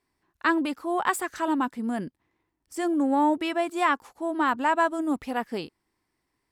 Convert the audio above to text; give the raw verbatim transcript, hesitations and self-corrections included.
आं बेखौ आसा खालामाखैमोन। जों न'आव बेबायदि आखुखौ माब्लाबाबो नुफेराखै!